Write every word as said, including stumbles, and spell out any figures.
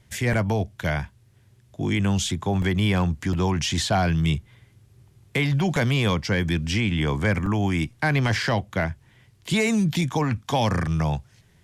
fiera bocca, cui non si convenian più dolci salmi, e il duca mio, cioè Virgilio, ver lui, anima sciocca, tienti col corno,